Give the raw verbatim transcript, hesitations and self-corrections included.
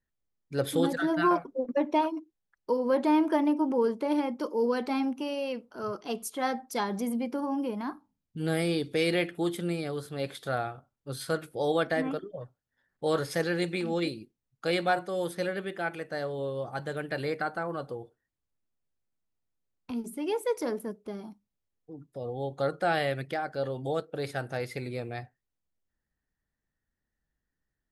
मतलब सोच रहा मतलब वो था। ओवर टाइम ओवर टाइम करने को बोलते हैं तो ओवर टाइम के एक्स्ट्रा चार्जेस भी तो होंगे ना? नहीं, पे रेट कुछ नहीं है उसमें एक्स्ट्रा। सिर्फ ओवर टाइम कर नहीं। लो और सैलरी भी वही। कई बार तो सैलरी भी काट लेता है वो, आधा घंटा लेट आता हो ना तो। ऐसे कैसे चल सकता है? पर वो करता है, मैं क्या करूँ, बहुत परेशान था इसीलिए मैं।